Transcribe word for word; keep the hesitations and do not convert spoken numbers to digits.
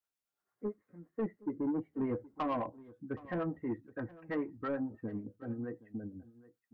It consisted initially of parts, the counties of Cape Breton and Richmond.